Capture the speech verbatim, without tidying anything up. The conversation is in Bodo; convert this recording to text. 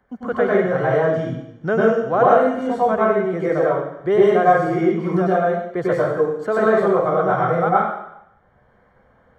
फोथायनो हाया दि नों वारेन्टी समफारिनि गेजेराव बे गाज्रियै दिहुनजानाय बेसादखौ सोलाय सोल' खालामनो हानाय नङा।